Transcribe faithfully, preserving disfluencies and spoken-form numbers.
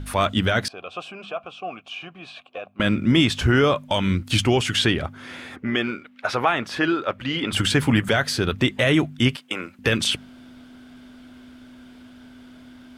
fra iværksætter, så synes jeg personligt typisk, at man mest hører om de store succeser. Men altså vejen til at blive en succesfuld iværksætter, det er jo ikke en dans